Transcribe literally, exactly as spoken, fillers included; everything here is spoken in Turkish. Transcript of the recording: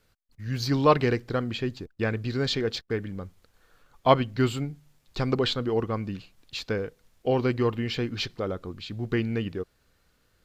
yüzyıllar gerektiren bir şey ki. Yani birine şey açıklayabilmen. Abi gözün kendi başına bir organ değil. İşte orada gördüğün şey ışıkla alakalı bir şey. Bu beynine gidiyor.